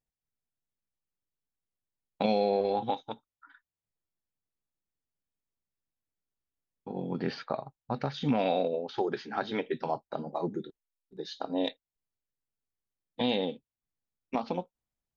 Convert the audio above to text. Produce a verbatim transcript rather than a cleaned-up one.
おー、そうですか。私もそうですね。初めて泊まったのがウブドでしたね。ええ。まあ、その